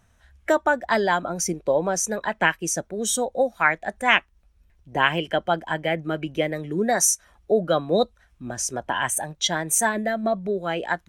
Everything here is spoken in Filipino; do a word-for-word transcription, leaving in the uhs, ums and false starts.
kapag alam ang sintomas ng atake sa puso o heart attack. Dahil kapag agad mabigyan ng lunas o gamot, mas mataas ang tsansa na mabuhay at